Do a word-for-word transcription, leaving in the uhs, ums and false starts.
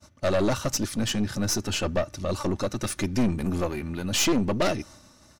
על הלחץ לפני שנכנסת השבת ועל חלוקת התפקידים בין גברים לנשים בבית.